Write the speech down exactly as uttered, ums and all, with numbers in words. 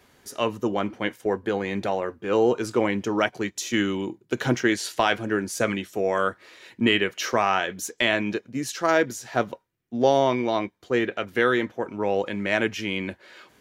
of the one point four billion dollars bill is going directly to the country's five hundred seventy-four native tribes. And these tribes have long, long played a very important role in managing